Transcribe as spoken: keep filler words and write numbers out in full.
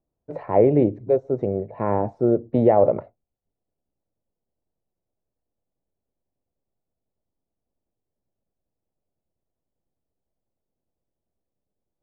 彩礼这个事情它是必要的嘛？